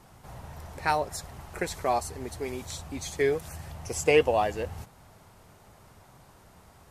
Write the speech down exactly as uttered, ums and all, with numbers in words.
pallets crisscross in between each each two to stabilize it.